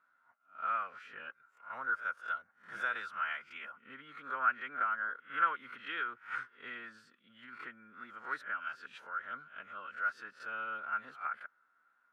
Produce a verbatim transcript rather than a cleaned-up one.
Oh, shit. I wonder if that's done. Because that is my idea. Maybe you can go on Ding Dong, or you know what you could do is you can leave a voicemail message for him, and he'll address it uh, on his podcast.